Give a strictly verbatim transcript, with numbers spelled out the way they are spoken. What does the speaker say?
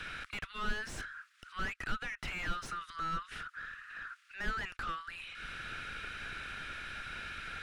It was, like other tales of love, melancholy.